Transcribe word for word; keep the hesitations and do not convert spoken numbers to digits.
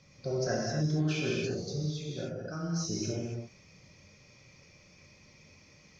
都在京都市左京区的冈崎中。